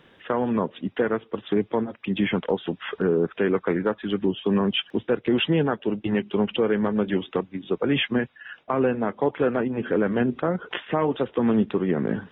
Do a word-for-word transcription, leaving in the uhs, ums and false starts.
całą noc i teraz pracuje ponad pięćdziesiąt osób w tej lokalizacji, żeby usunąć usterkę już nie na turbinie, którą wczoraj, mam nadzieję, ustabilizowaliśmy, ale na kotle, na innych elementach. Cały czas to monitorujemy.